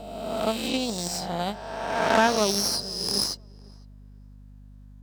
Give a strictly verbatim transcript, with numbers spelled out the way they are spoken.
Fala isso.